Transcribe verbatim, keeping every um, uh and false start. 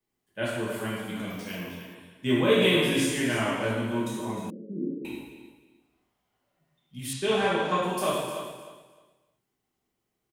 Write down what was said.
That's where friends become family. The away games this year now, as we go to um, you still have a couple tough.